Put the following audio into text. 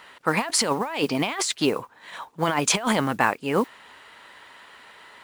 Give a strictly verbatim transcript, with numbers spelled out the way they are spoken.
Perhaps he'll write and ask you when I tell him about you.